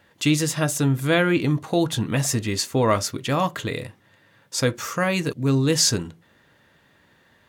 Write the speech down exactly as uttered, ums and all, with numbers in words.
Jesus has some very important messages for us which are clear, so pray that we'll listen.